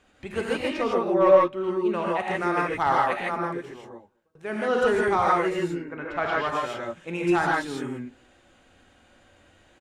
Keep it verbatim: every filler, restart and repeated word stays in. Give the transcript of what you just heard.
Because they control the world through, you know, economic power, economic control. Their military power isn't going to touch Russia anytime soon.